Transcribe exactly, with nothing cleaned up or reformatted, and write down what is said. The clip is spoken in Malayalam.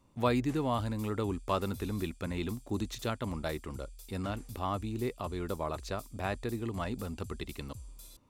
വൈദ്യുത വാഹനങ്ങളുടെ ഉൽപ്പാദനത്തിലും വിൽപ്പനയിലും കുതിച്ചുചാട്ടമുണ്ടായിട്ടുണ്ട്, എന്നാൽ ഭാവിയിലെ അവയുടെ വളർച്ച ബാറ്ററികളുമായി ബന്ധപ്പെട്ടിരിക്കുന്നു.